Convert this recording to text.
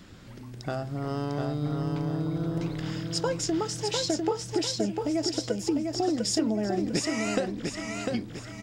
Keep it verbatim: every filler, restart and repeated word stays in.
Uh, Spikes and mustaches are both Christian. I guess, but that's the only similarity.